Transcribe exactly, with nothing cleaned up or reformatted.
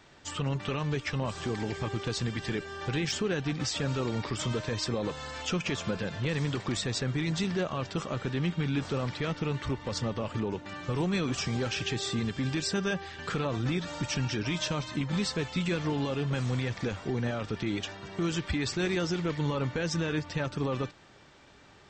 Tunun dram və kino aktyorluğu fakültəsini bitirib. Rejissor Ədil İskəndərovun kursunda təhsil alıb. Çox keçmədən, yəni min doqquz yüz səksən birinci ildə artıq Akademik Milli Dram Teatrın truppasına daxil olub. Romeo üçün yaxşı keçdiyini bildirsə də, Kral Lir, üçüncü Richard, İblis və digər rolları məmnuniyyətlə oynayardı deyir. Özü pyeslər yazır və bunların bəziləri teatrlarda